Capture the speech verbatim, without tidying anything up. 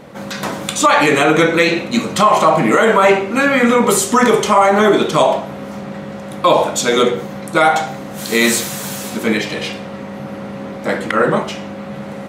Slightly inelegantly, you can toss it up in your own way, leaving a little bit of sprig of thyme over the top. Oh, that's so good. That is the finished dish. Thank you very much.